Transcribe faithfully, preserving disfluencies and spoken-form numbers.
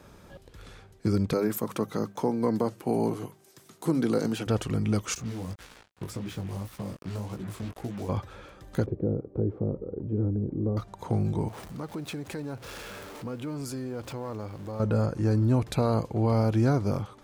Hizo ni taarifa kutoka Kongo ambapo kundi la M ishirini na tatu linaendelea kushutumiwa kusababisha maafa na uharibifu mkubwa katika taifa jirani la Kongo. Nako nchini Kenya, majonzi ya tawala baada ya nyota wa riadha